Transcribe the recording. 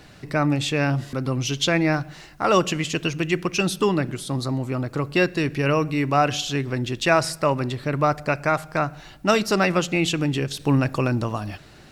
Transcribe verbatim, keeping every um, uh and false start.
Spotykamy się, będą życzenia, ale oczywiście też będzie poczęstunek. Już są zamówione krokiety, pierogi, barszczyk, będzie ciasto, będzie herbatka, kawka. No i co najważniejsze, będzie wspólne kolędowanie.